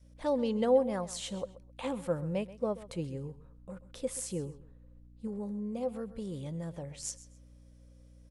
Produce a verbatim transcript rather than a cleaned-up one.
Tell me no one else shall ever make love to you or kiss you. You will never be another's.